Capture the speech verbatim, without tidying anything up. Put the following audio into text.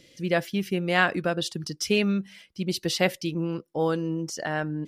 wieder viel, viel mehr über bestimmte Themen, die mich beschäftigen. Und ähm,